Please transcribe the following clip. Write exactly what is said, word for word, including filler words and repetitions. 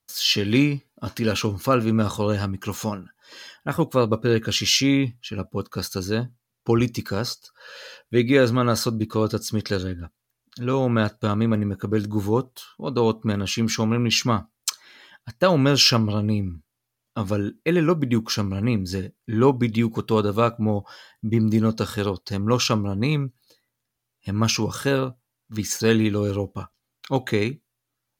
שלי, עטילה שומפלבי מאחורי המיקרופון. אנחנו כבר בפרק השישי של הפודקאסט הזה, פוליטיקאסט, והגיע הזמן לעשות ביקורת עצמית לרגע. לא מעט פעמים אני מקבל תגובות, הודעות מאנשים שאומרים לי, שמע, אתה אומר שמרנים, אבל אלה לא בדיוק שמרנים, זה לא בדיוק אותו הדבר כמו במדינות אחרות. הם לא שמרנים, הם משהו אחר, וישראל היא לא אירופה. אוקיי,